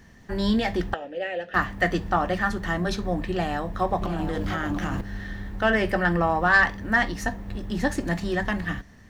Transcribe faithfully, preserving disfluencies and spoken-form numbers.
วันนี้เนี่ยติดต่อไม่ได้แล้วค่ะแต่ติดต่อได้ครั้งสุดท้ายเมื่อชั่วโมงที่แล้วเขาบอกกำลังเดินทางค่ะก็เลยกำลังรอว่าน่าอีกสักอีกสักสิบนาทีแล้วกันค่ะ